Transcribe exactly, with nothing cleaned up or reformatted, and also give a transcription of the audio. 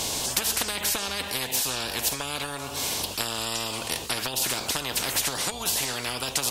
disconnects on it. It's uh, it's modern. Um, I've also got plenty of extra hose here now. That doesn't